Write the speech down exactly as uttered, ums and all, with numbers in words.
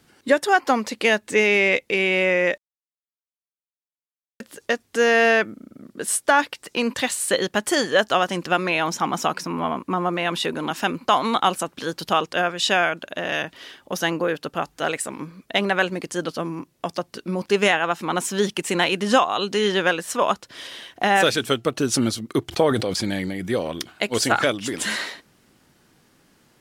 Jag tror att de tycker att det är ett, ett eh, starkt intresse i partiet av att inte vara med om samma sak som man, man var med om tjugohundrafemton. Alltså att bli totalt överkörd eh, och sen gå ut och prata, liksom, ägna väldigt mycket tid åt, åt att motivera varför man har svikit sina ideal. Det är ju väldigt svårt. Eh, Särskilt för ett parti som är så upptaget av sina egna ideal exakt. Och sin självbild.